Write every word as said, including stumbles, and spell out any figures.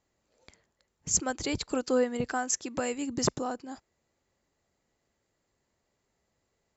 смотреть крутой американский боевик бесплатно